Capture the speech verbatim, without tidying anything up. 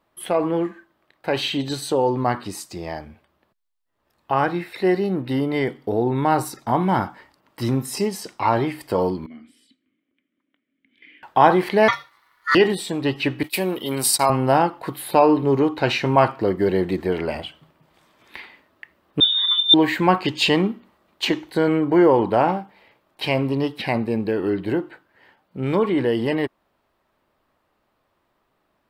kutsal nur taşıyıcısı olmak isteyen, ariflerin dini olmaz ama dinsiz arif de olmaz. Arifler yeryüzündeki bütün insanlığa kutsal nuru taşımakla görevlidirler. Buluşmak için çıktığın bu yolda kendini kendinde öldürüp nur ile yeni